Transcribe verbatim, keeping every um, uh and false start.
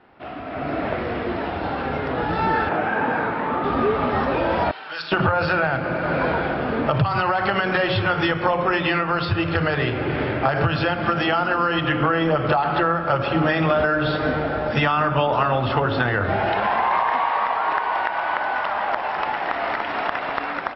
Mister President, upon the recommendation of the appropriate university committee, I present for the honorary degree of Doctor of Humane Letters, the Honorable Arnold Schwarzenegger.